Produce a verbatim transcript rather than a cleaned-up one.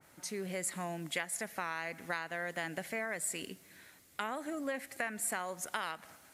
to his home justified rather than the Pharisee. All who lift themselves up